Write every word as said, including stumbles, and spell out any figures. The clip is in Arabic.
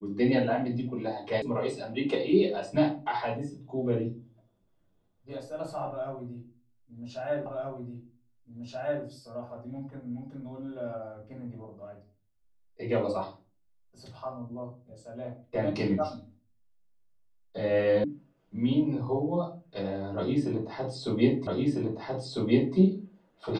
والدنيا اللي قامت دي كلها، كان اسم رئيس امريكا ايه اثناء حادثه كوبا دي؟ دي أسئلة صعبة قوي دي. مش عارف قوي دي. مش عارف الصراحة دي. ممكن ممكن نقول آه، كينيدي برضه عادي. اجابه صح. سبحان الله، يا سلام. كان ماشي كينيدي. كمل. آه مين هو آه رئيس الاتحاد السوفيتي رئيس الاتحاد السوفيتي في